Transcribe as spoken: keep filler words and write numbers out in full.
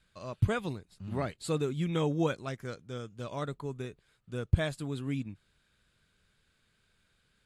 uh, prevalence. Right. So that you know what, like uh, the, the article that the pastor was reading.